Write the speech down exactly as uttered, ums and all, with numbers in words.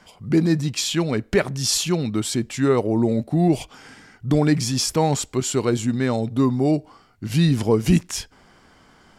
bénédiction et perdition de ces tueurs au long cours, dont l'existence peut se résumer en deux mots, vivre vite.